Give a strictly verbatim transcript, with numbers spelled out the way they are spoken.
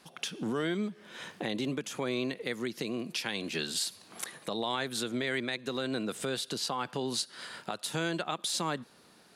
locked room, and in between, everything changes. The lives of Mary Magdalene and the first disciples are turned upside down.